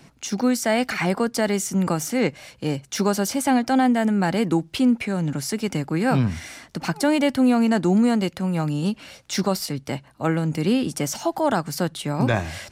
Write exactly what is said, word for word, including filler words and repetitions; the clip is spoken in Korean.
죽을사에 갈것자를 쓴 것을 예, 죽어서 세상을 떠난다는 말에 높인 표현으로 쓰게 되고요. 음. 또 박정희 대통령이나 노무현 대통령이 죽었을 때 언론들이 이제 서거라고 썼죠. 네.